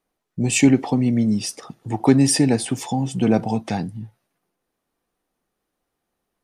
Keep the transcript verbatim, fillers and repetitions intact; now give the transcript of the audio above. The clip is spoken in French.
Monsieur le Premier ministre, vous connaissez la souffrance de la Bretagne.